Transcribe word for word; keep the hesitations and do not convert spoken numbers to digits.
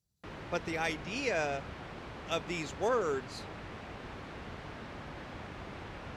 But the idea of these words